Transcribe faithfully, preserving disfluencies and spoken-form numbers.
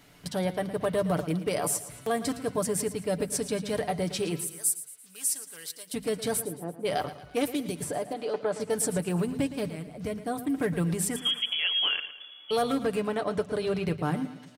Percayakan kepada Martin Bass. Lanjut ke posisi tiga back sejajar ada J H S, Misselkers dan juga Justin Hubner. Kevin Dix akan dioperasikan sebagai wingback kanan dan Calvin Verdong di sisi. Lalu bagaimana untuk trio di depan?